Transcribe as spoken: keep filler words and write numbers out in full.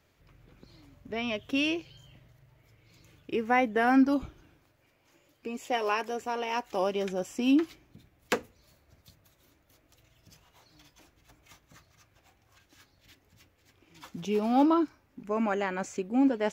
Vem aqui e vai dando pinceladas aleatórias assim. De uma, vamos olhar na segunda dessa